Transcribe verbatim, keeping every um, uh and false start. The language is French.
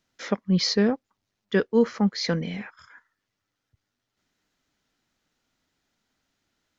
fournisseur de hauts fonctionnaires.